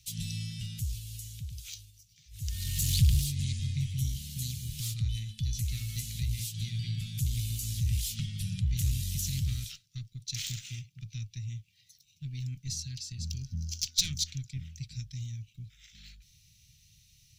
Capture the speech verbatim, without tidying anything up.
बताते हैं। अभी हम इस साइड से इसको चार्ज करके दिखाते हैं आपको।